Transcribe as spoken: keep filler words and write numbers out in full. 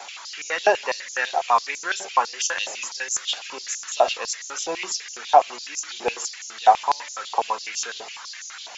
He added that there are various financial assistance schemes such as bursaries to help needy students in their home accommodation.